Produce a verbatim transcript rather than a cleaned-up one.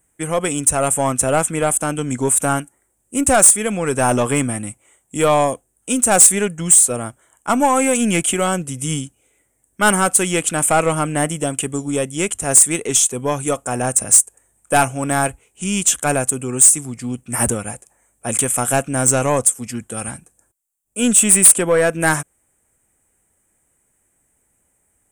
تصویرها به این طرف و آن طرف میرفتند و میگفتند این تصویر مورد علاقه منه یا این تصویر رو دوست دارم، اما آیا این یکی رو هم دیدی؟ من حتی یک نفر رو هم ندیدم که بگوید یک تصویر اشتباه یا غلط است. در هنر هیچ غلط و درستی وجود ندارد، بلکه فقط نظرات وجود دارند. این چیزی است که باید نه